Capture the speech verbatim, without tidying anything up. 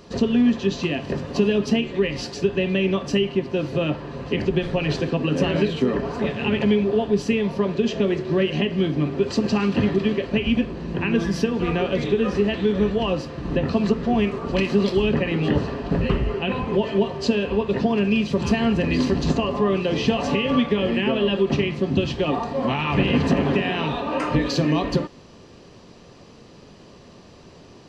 to lose just yet, so they'll take risks that they may not take if they've uh, if they've been punished a couple of times. Yeah, that's true. I mean, I mean, what we're seeing from Duško is great head movement, but sometimes people do get paid. Even Anderson Silva, you know, as good as the head movement was, there comes a point when it doesn't work anymore. And what what uh, what the corner needs from Townsend is for him to start throwing those shots. Here we go. Now a level change from Duško. Wow, big takedown. Picks him up to.